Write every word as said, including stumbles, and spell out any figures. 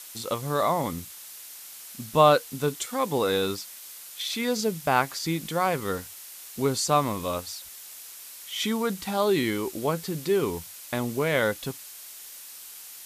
of her own. But the trouble is, she is a backseat driver with some of us. She would tell you what to do and where to